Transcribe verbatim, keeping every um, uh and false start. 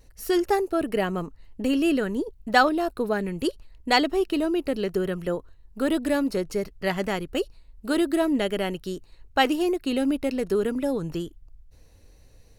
సుల్తాన్పూర్ గ్రామం ఢిల్లీలోని ధౌలా కువా నుండి నలభై కిలోమీటర్ల దూరంలో, గురుగ్రామ్ ఝజ్జర్ రహదారిపై గురుగ్రామ్ నగరానికి పదిహేను కిలోమీటర్ల దూరంలో ఉంది.